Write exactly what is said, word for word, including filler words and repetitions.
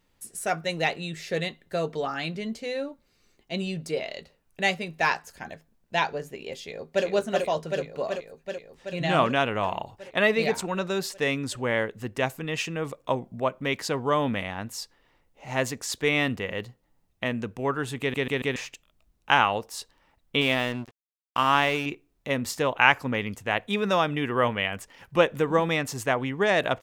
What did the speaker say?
something that you shouldn't go blind into, and you did. And I think that's kind of, that was the issue. But it wasn't but a fault it, of the it, book. But it, but it, but it, you know? No, not at all. And I think yeah. it's one of those things where the definition of a, what makes a romance has expanded, and the borders are getting get, get, get out, and I am still acclimating to that, even though I'm new to romance. But the romances that we read up